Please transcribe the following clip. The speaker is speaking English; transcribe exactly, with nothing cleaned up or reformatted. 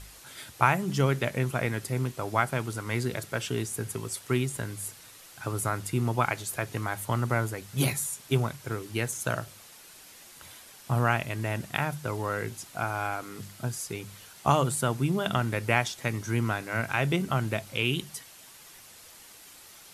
But I enjoyed their in-flight entertainment. The Wi-Fi was amazing, especially since it was free. Since I was on T-Mobile, I just typed in my phone number. I was like, yes, it went through. Yes, sir. All right, and then afterwards, um, let's see. Oh, so we went on the Dash ten Dreamliner. I've been on the eight.